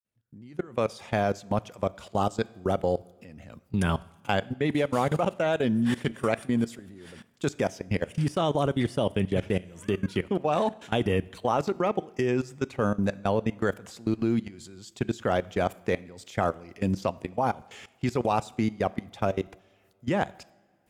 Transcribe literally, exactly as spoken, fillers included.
Neither of us has much of a closet rebel in him. No. I, maybe I'm wrong about that, and you can correct me in this review, but just guessing here. You saw a lot of yourself in Jeff Daniels, didn't you? Well, I did. Closet rebel is the term that Melanie Griffiths Lulu uses to describe Jeff Daniels Charlie in Something Wild. He's a waspy, yuppie type, yet